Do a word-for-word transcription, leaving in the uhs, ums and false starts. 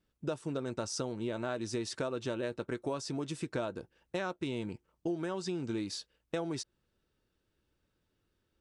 da Fundamentação e Análise à Escala de Alerta Precoce Modificada, E A P M, ou M E L S em inglês, é uma